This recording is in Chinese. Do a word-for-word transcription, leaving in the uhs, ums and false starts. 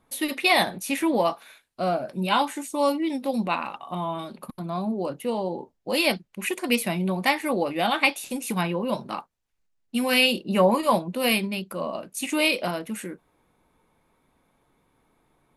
碎片，其实我，呃，你要是说运动吧，嗯、可能我就我也不是特别喜欢运动，但是我原来还挺喜欢游泳的，因为游泳对那个脊椎，呃，就是